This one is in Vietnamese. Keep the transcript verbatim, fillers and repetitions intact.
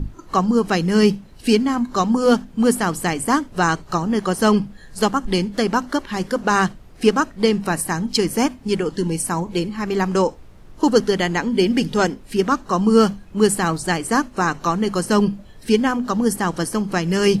Có mưa vài nơi, phía Nam có mưa, mưa rào rải rác và có nơi có dông. Gió Bắc đến Tây Bắc cấp hai, cấp ba. Phía Bắc đêm và sáng trời rét, nhiệt độ từ mười sáu đến hai mươi lăm độ. Khu vực từ Đà Nẵng đến Bình Thuận, phía Bắc có mưa, mưa rào rải rác và có nơi có dông. Phía Nam có mưa rào và dông vài nơi.